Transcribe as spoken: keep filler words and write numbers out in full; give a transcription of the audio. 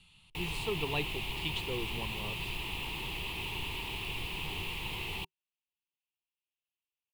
It is so delightful to teach those one loves.